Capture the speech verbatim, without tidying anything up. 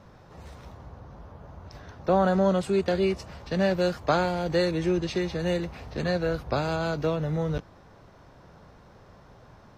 Dans un monde ensuite arrête, je ne veux pas des bijoux de chez Chanel, je ne veux pas dans le monde.